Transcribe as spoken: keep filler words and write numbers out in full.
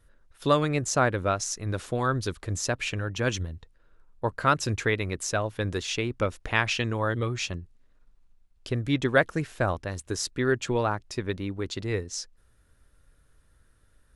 flowing inside of us in the forms of conception or judgment, or concentrating itself in the shape of passion or emotion, can be directly felt as the spiritual activity which it is.